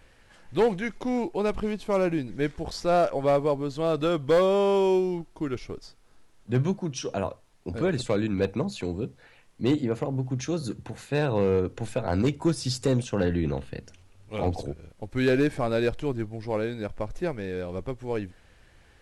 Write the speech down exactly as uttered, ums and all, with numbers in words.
Donc du coup, on a prévu de faire la lune, mais pour ça, on va avoir besoin de beaucoup de choses. De beaucoup de choses. Alors, on peut ouais. aller sur la lune maintenant si on veut, mais il va falloir beaucoup de choses pour faire euh, pour faire un écosystème sur la lune en fait. Ouais, en gros. On peut y aller, faire un aller-retour, dire bonjour à la lune et repartir, mais on va pas pouvoir y.